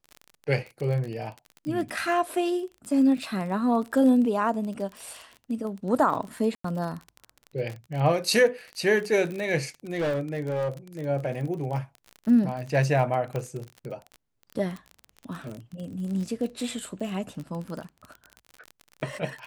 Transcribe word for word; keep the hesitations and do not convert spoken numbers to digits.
对，哥伦比亚，因为嗯咖啡在那产，然后哥伦比亚的那个那个舞蹈非常的，对，然后其实其实这那个是那个那个那个《百年孤独》嘛，嗯，啊，加西亚马尔克斯，对吧？对，哇，嗯，你你你这个知识储备还挺丰富的。